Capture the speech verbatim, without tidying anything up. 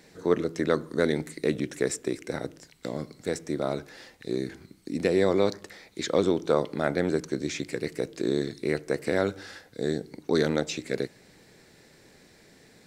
Gyakorlatilag velünk együtt kezdték tehát a fesztivál ideje alatt, és azóta már nemzetközi sikereket értek el, olyan nagy sikerek.